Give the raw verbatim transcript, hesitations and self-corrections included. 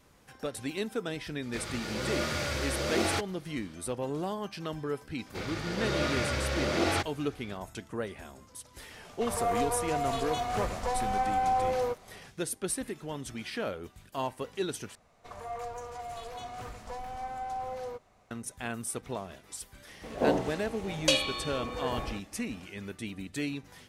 But the information in this D V D is based on the views of a large number of people with many years' experience of looking after greyhounds. Also, you'll see a number of products in the D V D. The specific ones we show are for illustrative and suppliers. And whenever we use the term R G T in the D V D,